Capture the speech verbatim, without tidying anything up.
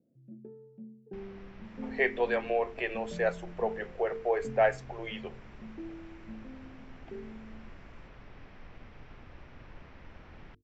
Objeto de amor que no sea su propio cuerpo está excluido.